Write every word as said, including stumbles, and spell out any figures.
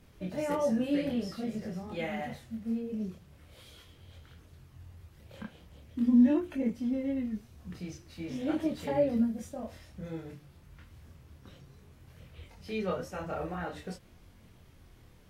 They are really inquisitive, aren't yeah. they? Just really. Look at you. She's she's your little tail never stops. Mm. She's what stands out of a mile because